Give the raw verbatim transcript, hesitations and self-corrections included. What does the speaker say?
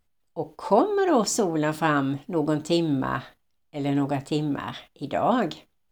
Och kommer då solen fram någon timma eller några timmar idag?